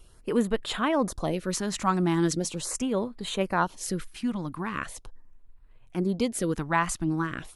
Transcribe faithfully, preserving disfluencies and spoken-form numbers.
It was but child's play for so strong a man as Mister Steele to shake off so futile a grasp, and he did so with a rasping laugh.